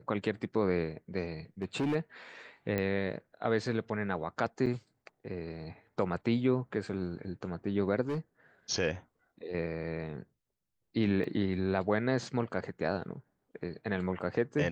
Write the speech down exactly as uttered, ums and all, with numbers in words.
cualquier tipo de, de- de chile. Eh, a veces le ponen aguacate, eh, tomatillo, que es el, el tomatillo verde. Sí. eh, y, l- y la buena es molcajeteada, ¿no? Eh, en el molcajete, En